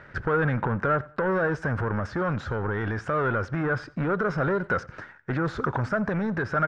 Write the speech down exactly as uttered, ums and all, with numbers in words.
Pueden encontrar toda esta información sobre el estado de las vías y otras alertas. Ellos constantemente están